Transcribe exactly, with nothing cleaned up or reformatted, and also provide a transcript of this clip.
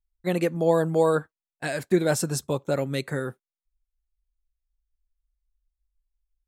we're going to get more and more uh, through the rest of this book that'll make her